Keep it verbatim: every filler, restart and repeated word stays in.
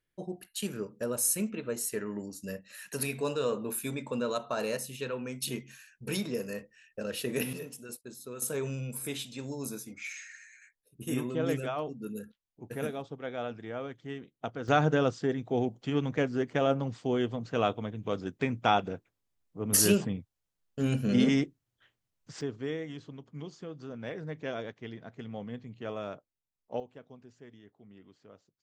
Corruptível, ela sempre vai ser luz, né? Tanto que quando no filme, quando ela aparece, geralmente brilha, né? Ela chega diante das pessoas, sai um feixe de luz assim, e E o que é ilumina legal, tudo, né? o que é legal sobre a Galadriel é que, apesar dela ser incorruptível, não quer dizer que ela não foi, vamos, sei lá, como é que a gente pode dizer, tentada, vamos dizer Sim. assim. Uhum. E você vê isso no, no Senhor dos Anéis, né? Que é aquele, aquele momento em que ela, ó, o que aconteceria comigo se eu,